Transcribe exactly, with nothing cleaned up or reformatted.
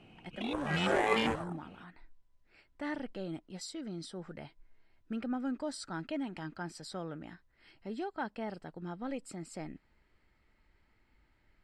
että mulla on suhde Jumalaan. Tärkein ja syvin suhde, minkä mä voin koskaan kenenkään kanssa solmia. Ja joka kerta, kun mä valitsen sen,